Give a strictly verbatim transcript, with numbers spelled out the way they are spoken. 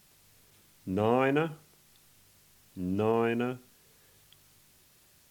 nine, nine,